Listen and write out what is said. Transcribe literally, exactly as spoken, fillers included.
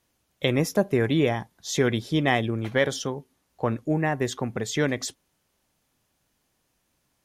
En esta teoría se origina el universo con una descompresión exponencial.